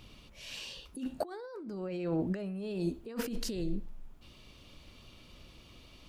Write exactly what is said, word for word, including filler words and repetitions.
E quando eu ganhei, eu fiquei...